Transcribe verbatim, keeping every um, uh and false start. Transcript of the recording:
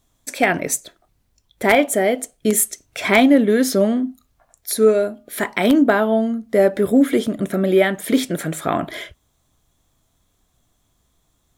Kern ist: Teilzeit ist keine Lösung zur Vereinbarung der beruflichen und familiären Pflichten von Frauen.